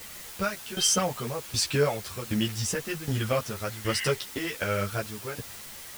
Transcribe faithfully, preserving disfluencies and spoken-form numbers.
Pas que ça en commun, puisque entre deux mille dix-sept et deux mille vingt, Radio Vostok et euh, Radio One